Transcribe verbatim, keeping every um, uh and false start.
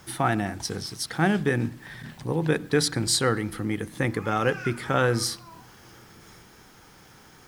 finances. It's kind of been a little bit disconcerting for me to think about it because